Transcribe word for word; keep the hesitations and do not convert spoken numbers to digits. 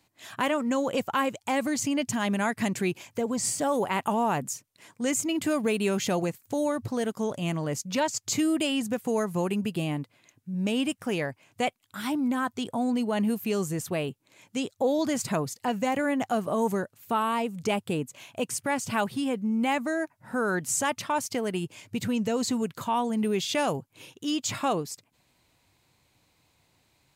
I don't know if I've ever seen a time in our country that was so at odds. Listening to a radio show with four political analysts just two days before voting began made it clear that I'm not the only one who feels this way. The oldest host, a veteran of over five decades, expressed how he had never heard such hostility between those who would call into his show. Each host